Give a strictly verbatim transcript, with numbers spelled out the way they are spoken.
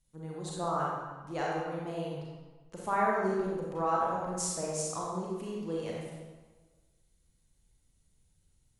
The new was gone, the other remained, the fire leaving the broad open space only feebly in